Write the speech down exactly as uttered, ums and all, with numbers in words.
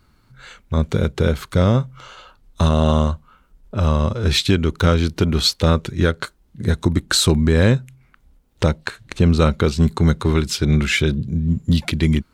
Máte E T F ka a, a ještě dokážete dostat jak jakoby k sobě, tak k těm zákazníkům jako velice jednoduše díky digitalizaci.